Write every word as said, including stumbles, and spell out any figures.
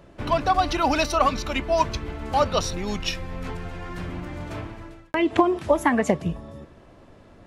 কলতামাঞ্চির হুলেশ্বর Hansa report আর্গস news. Mobile phone O সাঙ্গসাথী